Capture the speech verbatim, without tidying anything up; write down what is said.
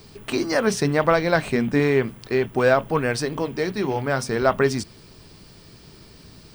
Pequeña reseña para que la gente eh, pueda ponerse en contexto y vos me haces la precisión.